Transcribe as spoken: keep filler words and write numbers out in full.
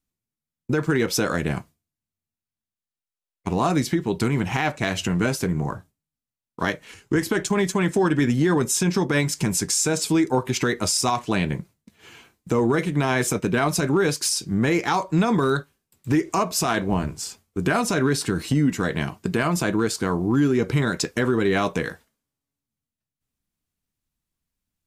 they're pretty upset right now. But a lot of these people don't even have cash to invest anymore, right? We expect twenty twenty-four to be the year when central banks can successfully orchestrate a soft landing, though recognize that the downside risks may outnumber the upside ones. The downside risks are huge right now. The downside risks are really apparent to everybody out there.